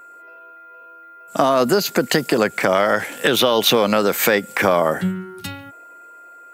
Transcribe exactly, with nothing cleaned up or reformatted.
Uh, this particular car is also another fake car.